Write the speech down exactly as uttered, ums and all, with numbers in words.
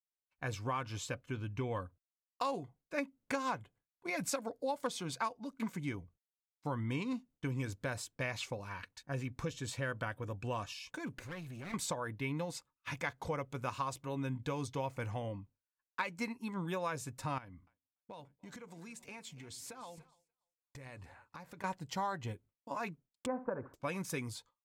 As Roger stepped through the door. "Oh, thank God! We had several officers out looking for you." "For me?" Doing his best bashful act, as he pushed his hair back with a blush. "Good gravy, I'm sorry, Daniels. I got caught up at the hospital and then dozed off at home. I didn't even realize the time." "Well, you could have at least answered your cell." "Dead. I forgot to charge it." "Well, I guess that explains things.